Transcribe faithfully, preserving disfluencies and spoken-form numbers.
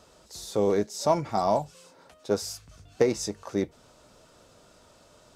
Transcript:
So it somehow just basically